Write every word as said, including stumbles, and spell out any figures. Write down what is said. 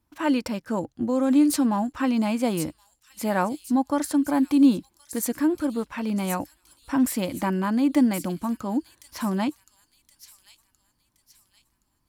फालिथायखौ बर'दिन समाव फालिनाय जायो, जेराव मकर संक्रान्तिनि गोसोखां फोरबो फालिनायाव फांसे दाननानै दोननाय दंफांखौ सावनाय